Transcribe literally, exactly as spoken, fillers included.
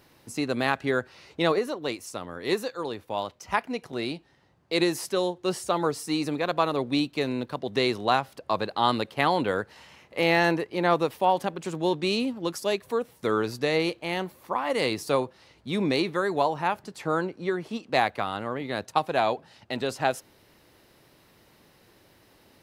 See the map here. You know, is it late summer? Is it early fall? Technically, it is still the summer season. We've got about another week and a couple days left of it on the calendar. And, you know, the fall temperatures will be, looks like, for Thursday and Friday. So you may very well have to turn your heat back on, or you're going to tough it out and just have